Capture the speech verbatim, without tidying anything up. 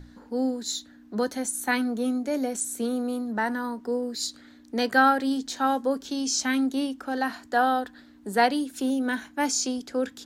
هوش، بت سنگین دل سیمین بناگوش، نگاری چابکی شنگی کلهدار، ظریفی مهوشی ترکی